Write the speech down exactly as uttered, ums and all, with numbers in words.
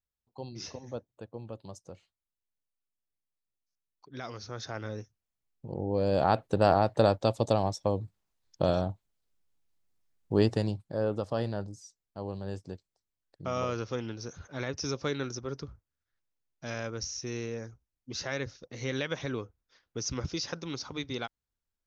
كوم كومبات كومبات ماستر. لا، ما سمعتش عنها دي. وقعدت لا قعدت لعبتها فترة مع أصحابي. ف وإيه تاني؟ ذا فاينلز أول ما نزلت كانت اه، ذا برضه. فاينلز انا لعبت ذا فاينلز برضو. آه بس آه، مش عارف، هي اللعبة حلوة بس ما فيش حد من اصحابي بيلعب.